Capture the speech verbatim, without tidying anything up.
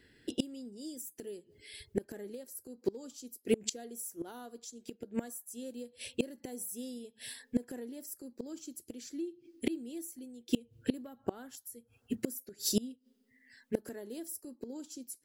и министры. На Королевскую площадь примчались лавочники, подмастерья и ротозеи. На Королевскую площадь пришли ремесленники, хлебопашцы и пастухи. На Королевскую площадь